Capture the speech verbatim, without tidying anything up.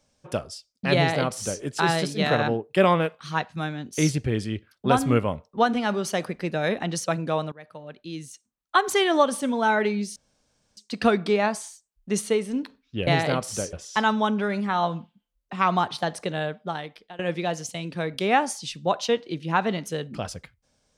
It does. And yeah, he's now up to date. It's, it's uh, just yeah. incredible. Get on it. Hype moments. Easy peasy. Let's one, move on. One thing I will say quickly though, and just so I can go on the record, is I'm seeing a lot of similarities to Code Geass this season. Yeah, yeah he's now up to date. Yes. And I'm wondering how how much that's going to, like, I don't know if you guys have seen Code Geass. You should watch it. If you haven't, it's a classic.